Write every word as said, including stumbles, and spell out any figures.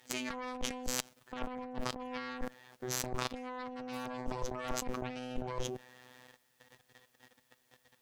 the oranges come clear, so clear, those was green.